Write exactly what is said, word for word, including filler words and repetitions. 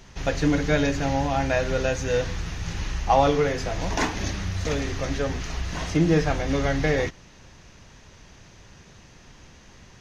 పచ్చిమిరకాయలు వేసాము and as well as ఆవాలు కూడా వేసాము. సో ఇది కొంచెం సిమ్ చేసాము ఎందుకంటే